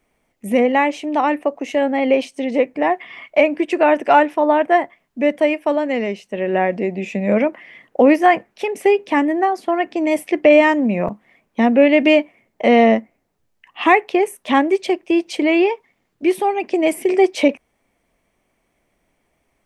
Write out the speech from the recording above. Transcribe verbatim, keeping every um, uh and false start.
Z'ler şimdi alfa kuşağını eleştirecekler. En küçük artık alfalarda betayı falan eleştirirler diye düşünüyorum. O yüzden kimse kendinden sonraki nesli beğenmiyor. Yani böyle bir e, herkes kendi çektiği çileyi bir sonraki nesilde çek